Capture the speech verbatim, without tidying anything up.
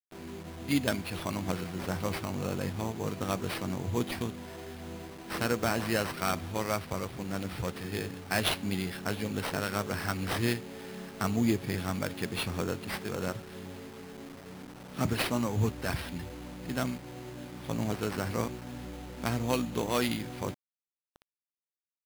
دیدم که خانم حضرت زهرا سلام الله علیها وارد قبرستان احد شد. سر بعضی از قبرها رفت برای خوندن فاتحه، اشک میریخت، از جمله سر قبر حمزه عموی پیغمبر که به شهادت رسیده و در قبرستان احد دفنه. دیدم خانم حضرت زهرا به هر حال دعایی فاتحه